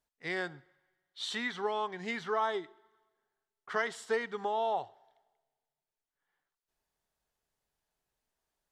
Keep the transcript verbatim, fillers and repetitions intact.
and she's wrong and he's right. Christ saved them all.